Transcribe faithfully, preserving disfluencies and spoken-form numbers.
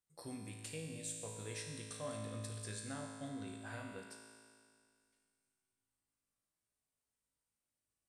Kumbikini's population declined until it is now only a hamlet.